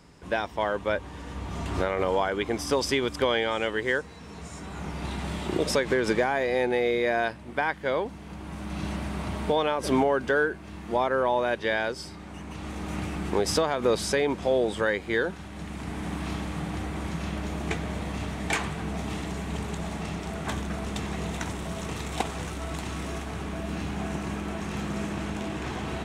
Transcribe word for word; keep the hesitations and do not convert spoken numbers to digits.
that far, but I don't know why. We can still see what's going on over here. Looks like there's a guy in a uh, backhoe pulling out some more dirt, water, all that jazz. And we still have those same poles right here.